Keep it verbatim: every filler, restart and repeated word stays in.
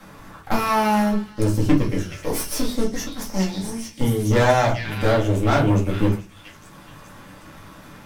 А... На стихи ты пишешь? Стихи пишу постоянно. И я даже знаю, может быть, нет